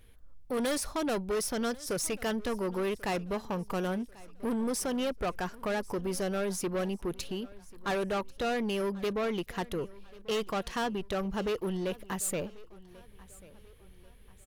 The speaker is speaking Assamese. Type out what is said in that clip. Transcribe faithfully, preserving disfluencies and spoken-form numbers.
ঊনৈছ শ নব্বৈ চনত শশীকান্ত গগৈৰ কাব্য সংকলন উন্মোচনীয়ে প্ৰকাশ কৰা কবিজনৰ জীৱনী পুথি আৰু ডক্টৰ নেওগদেৱৰ লিখাতো এই কথা বিতংভাৱে উল্লেখ আছে।